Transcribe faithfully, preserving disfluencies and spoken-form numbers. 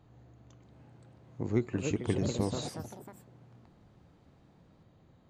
выключи пылесос